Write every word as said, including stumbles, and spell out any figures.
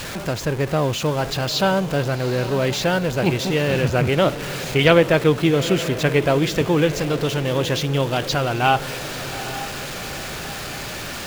Eta azterketa oso gatsa zan, eta ez da neude errua izan, ez daki zier, ez daki nor. Hilabeteak eukidozuz, fitxaketa uisteko, ulertzen dut oso negoziazio gatsa dela,